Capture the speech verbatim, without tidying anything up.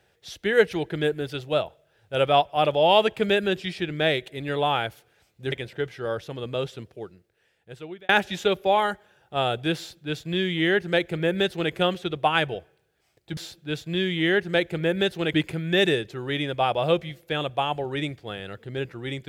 spiritual commitments as well. That about out of all the commitments you should make in your life, in Scripture are some of the most important. And so we've asked you so far uh, this, this new year to make commitments when it comes to the Bible. To this new year to make commitments when it be committed to reading the Bible. I hope you found a Bible reading plan or committed to reading through